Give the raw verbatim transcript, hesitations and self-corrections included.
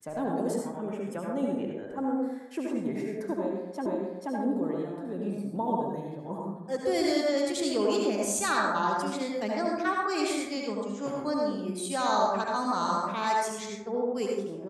但我没有想到他们是比较内敛的，他们是不是也是特别像像英国人一样特别礼貌的那一种？呃，对对对，就是有一点像吧，就是反正他会是这种，就是说如果你需要他帮忙，他其实都会挺乐